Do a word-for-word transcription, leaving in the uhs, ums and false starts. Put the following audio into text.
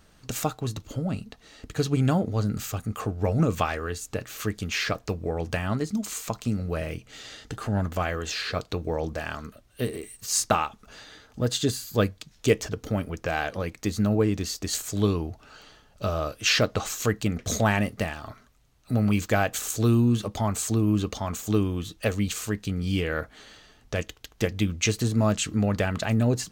The fuck was the point? Because we know it wasn't the fucking coronavirus that freaking shut the world down. There's no fucking way the coronavirus shut the world down. Stop. Let's just like get to the point with that. Like, there's no way this this flu uh, shut the freaking planet down when we've got flus upon flus upon flus every freaking year that that do just as much more damage. I know it's